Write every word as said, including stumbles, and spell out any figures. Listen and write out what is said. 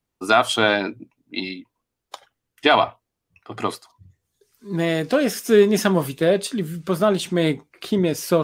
zawsze i działa po prostu. To jest niesamowite, czyli poznaliśmy, kim jest